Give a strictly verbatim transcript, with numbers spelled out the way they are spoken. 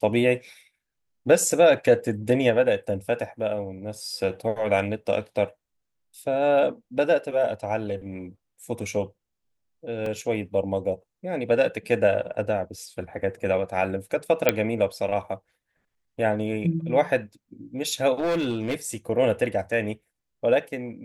طبيعي. بس بقى كانت الدنيا بدأت تنفتح بقى والناس تقعد على النت أكتر، فبدأت بقى أتعلم فوتوشوب، آه، شوية برمجة. يعني بدأت كده أدعبس في الحاجات كده وأتعلم. كانت فترة جميلة بصراحة. يعني مم. الواحد مش هقول نفسي كورونا ترجع تاني، ولكن